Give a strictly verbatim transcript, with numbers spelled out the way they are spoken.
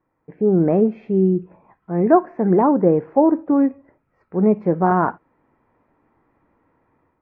fiii mei și, în loc să-mi laude efortul, spune ceva